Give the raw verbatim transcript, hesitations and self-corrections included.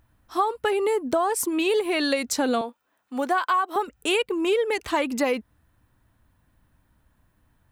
हम पहिने दस मील हेलि लैत छलहुँ मुदा आब हम एक मीलमे थाकि जाइत छी।